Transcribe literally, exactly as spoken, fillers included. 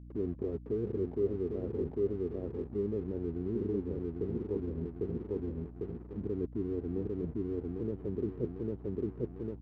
Junto a que recuerda, recuerda, recuerda las manos libres, manos de un joven, de un joven, comprometido, hermoso, una sonrisa, una sonrisa, una